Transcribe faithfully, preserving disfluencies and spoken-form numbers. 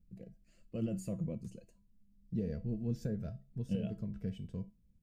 Okay, but let's talk about this later. Yeah, yeah, we'll we'll save that. We'll save yeah. the complication talk.